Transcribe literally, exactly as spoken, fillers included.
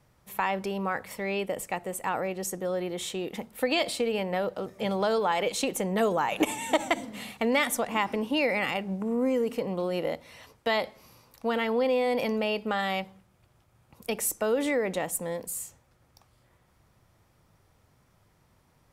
five D Mark three that's got this outrageous ability to shoot. Forget shooting in, no, in low light, it shoots in no light. And that's what happened here, and I really couldn't believe it. But when I went in and made my exposure adjustments,